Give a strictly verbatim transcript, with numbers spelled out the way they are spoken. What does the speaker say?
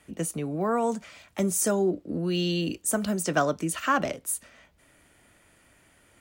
this new world. And so we sometimes develop these habits.